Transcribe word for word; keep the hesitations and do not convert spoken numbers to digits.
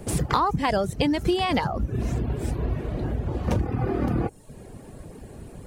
All pedals in the piano.